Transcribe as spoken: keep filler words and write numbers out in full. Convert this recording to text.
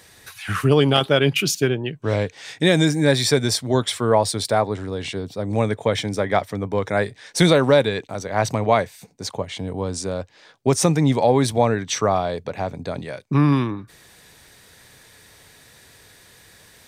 they're really not that interested in you. Right. Yeah, and, this, and as you said, this works for also established relationships. Like one of the questions I got from the book, and I, as soon as I read it, I was like, I asked my wife this question. It was, uh, what's something you've always wanted to try but haven't done yet? Mm.